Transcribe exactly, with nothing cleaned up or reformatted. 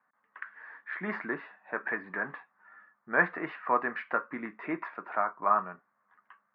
Schließlich, Herr Präsident, möchte ich vor dem Stabilitätsvertrag warnen.